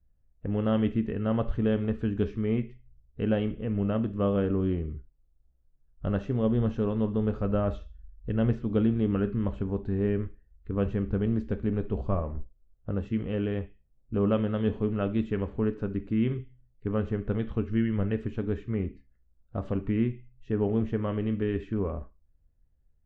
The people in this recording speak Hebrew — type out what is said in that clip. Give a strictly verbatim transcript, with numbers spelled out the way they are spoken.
אמונה אמיתית אינה מתחילה עם נפש גשמית, אלא עם אמונה בדבר האלוהים. אנשים רבים אשר לא נולדו מחדש אינם מסוגלים להימלט ממחשבותיהם, כיוון שהם תמיד מסתכלים לתוכם. אנשים אלה לעולם אינם יכולים להגיד שהם הפכו לצדיקים, כיוון שהם תמיד חושבים עם הנפש הגשמית, אף על פי שהם אומרים שהם מאמינים בישוע.